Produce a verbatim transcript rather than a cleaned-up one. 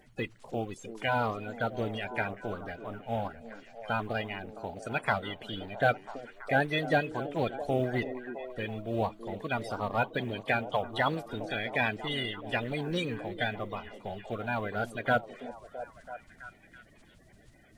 ติดโควิด สิบเก้า นะครับโดยมีอาการป่วยแบบอ่อนๆตามรายงานของสำนักข่าว เอ พี นะครับการยืนยันผลตรวจโควิดเป็นบวกของผู้นำสหรัฐเป็นเหมือนการตอกย้ำถึงสถานการณ์ที่ยังไม่นิ่งของการระบาดของโคโรนาไวรัสนะครับ